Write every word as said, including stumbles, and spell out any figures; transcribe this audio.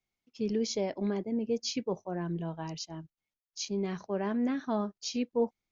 کیلوشه اومده میگه چی بخورم لاغر شم. چی نخورم نه ها چی بخورم